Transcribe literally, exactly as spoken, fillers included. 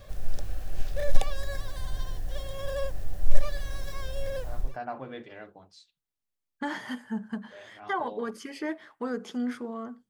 但它会被别人攻击。但我我其实我有听说，